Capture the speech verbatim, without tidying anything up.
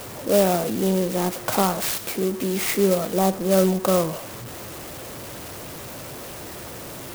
We're in that car, to be sure. Let them go.